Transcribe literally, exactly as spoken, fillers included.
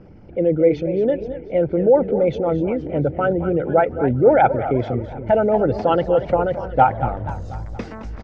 integration units, and for more information on these and to find the unit right for your application, head on over to sonic electronics dot com.